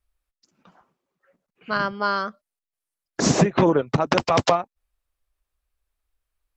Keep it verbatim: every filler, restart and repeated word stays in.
妈妈。Sigurd,他的爸爸。